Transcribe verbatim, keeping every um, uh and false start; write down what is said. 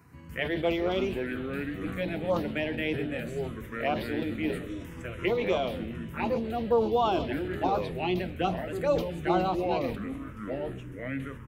Everybody ready? Everybody ready? We couldn't have worked a better day than this. Absolutely beautiful. So here we go. Item number one, launch, wind up, dump. Let's go. Start off like launch, wind up.